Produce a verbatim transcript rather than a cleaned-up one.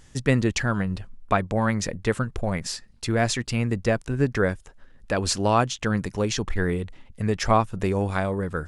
It has been determined by borings at different points to ascertain the depth of the drift that was lodged during the glacial period in the trough of the Ohio River.